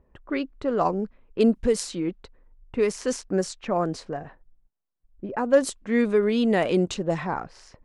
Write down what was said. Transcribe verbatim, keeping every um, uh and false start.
creaked along in pursuit to assist Miss Chancellor. The others drew Verena into the house.